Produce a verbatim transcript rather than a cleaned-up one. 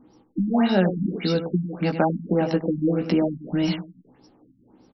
I heard what you were talking about the other day with the old me.